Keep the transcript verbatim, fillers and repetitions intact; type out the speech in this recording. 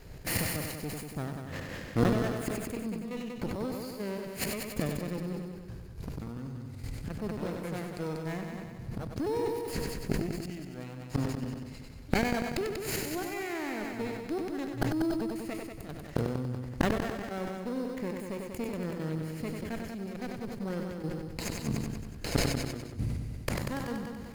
une grosse fête avec nous. Un peu pour faire de même. Un peu alors, deux fois, le double coup de fête. Alors, donc, ça a été une fête rapide, raconte-moi un peu.